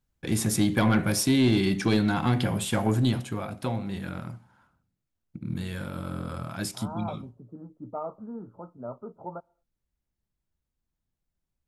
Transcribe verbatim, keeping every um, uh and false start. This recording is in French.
Et ça s'est hyper mal passé. Et tu vois, il y en a un qui a réussi à revenir, tu vois. Attends, mais, euh, mais euh, à ce qui. Ah, mais c'est celui qui parle plus. Je crois qu'il est un peu traumatisé.